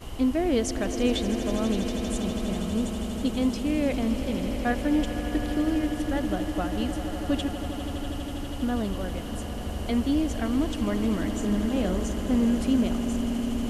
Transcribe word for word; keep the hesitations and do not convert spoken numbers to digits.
In various crustaceans belonging to the snake family, the anterior antennae are furnished with peculiar thread-like bodies, which are smelling organs, and these are much more numerous in the males than in the females.